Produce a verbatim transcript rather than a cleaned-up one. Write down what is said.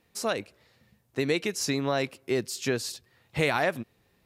It's like they make it seem like it's just, hey, I have